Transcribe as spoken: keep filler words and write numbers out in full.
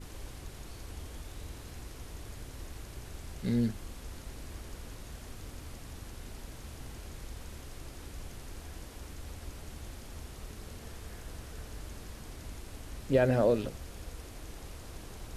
امم. يعني هقول لك